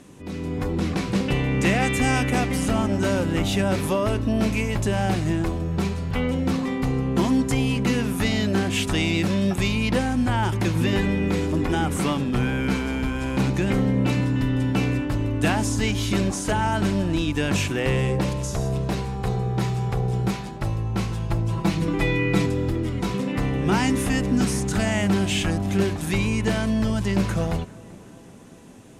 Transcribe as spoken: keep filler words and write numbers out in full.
Der Tag absonderlicher Wolken geht dahin und die Gewinner streben wieder nach Gewinn und nach Vermögen, das sich in Zahlen niederschlägt. Mein Fitnesstrainer schüttelt wieder nur den Kopf.